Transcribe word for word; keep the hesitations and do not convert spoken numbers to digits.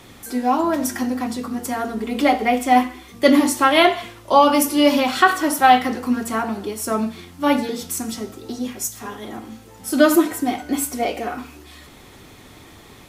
Du har ønsker, kan du kanskje kommentere noe du gleder deg til denne høstferien. Og hvis du har hatt høstferie, kan du kommentere noe som var gildt som skjedde i høstferien. Så da snakkes vi neste uke.